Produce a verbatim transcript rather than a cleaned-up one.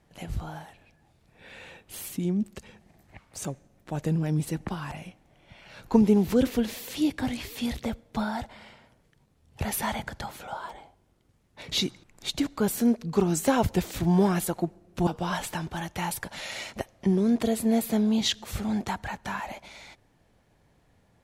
Adevăr. Simt, sau poate numai mi se pare, cum din vârful fiecărui fir de păr răsare câte o floare. Și știu că sunt grozav de frumoasă cu poapa asta împărătească, dar nu îndrăznesc să mișc fruntea prea tare.